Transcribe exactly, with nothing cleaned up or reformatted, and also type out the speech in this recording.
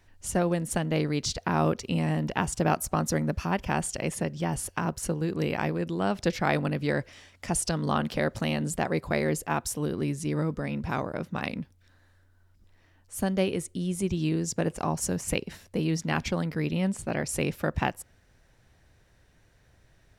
So when Sunday reached out and asked about sponsoring the podcast, I said, yes, absolutely. I would love to try one of your custom lawn care plans that requires absolutely zero brain power of mine. Sunday is easy to use, but it's also safe. They use natural ingredients that are safe for pets.